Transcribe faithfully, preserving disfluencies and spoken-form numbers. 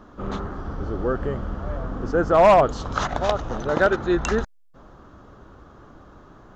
Is it working? It says, oh, it's talking. I got to do this.